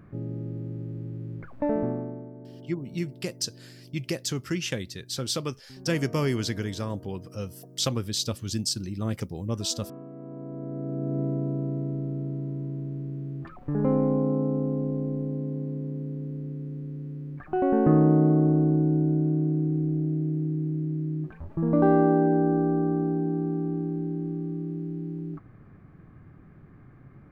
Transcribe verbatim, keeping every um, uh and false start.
You you'd get to you'd get to appreciate it. So some of David Bowie was a good example of, of some of his stuff was instantly likable, and other stuff.